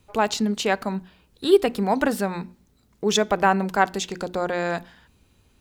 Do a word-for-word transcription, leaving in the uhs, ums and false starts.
оплаченным чеком, и таким образом уже по данным карточки, которые